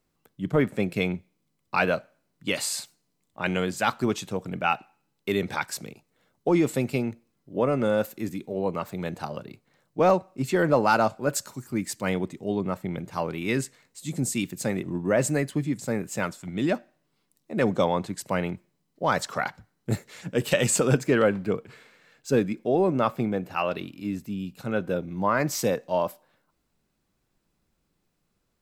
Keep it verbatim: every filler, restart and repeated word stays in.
you're probably thinking either, yes, I know exactly what you're talking about, it impacts me. Or you're thinking, what on earth is the all or nothing mentality? Well, if you're in the latter, let's quickly explain what the all or nothing mentality is so you can see if it's something that resonates with you, if it's something that sounds familiar, and then we'll go on to explaining why it's crap. Okay, so let's get right into it. So the all or nothing mentality is the kind of the mindset of